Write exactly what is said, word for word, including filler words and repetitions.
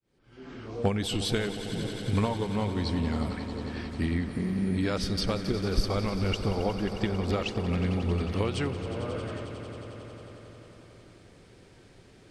Oni su se mnogo, mnogo izvinjavali i ja sam shvatio da je stvarno nešto objektivno zašto oni ne mogu da dođu.